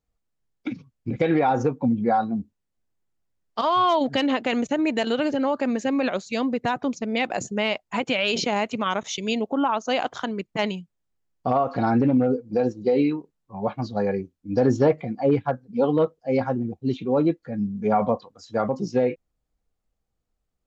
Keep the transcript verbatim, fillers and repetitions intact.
ده كان بيعذبكم مش بيعلمكم. اه، وكان كان مسمي ده لدرجه ان هو كان مسمي العصيان بتاعته مسميها باسماء، هاتي عيشه، هاتي معرفش مين، وكل عصايه اتخن من التانيه. اه كان عندنا مدرس جاي واحنا صغيرين، المدرس ده كان اي حد بيغلط، اي حد ما بيحلش الواجب كان بيعبطه، بس بيعبطه ازاي؟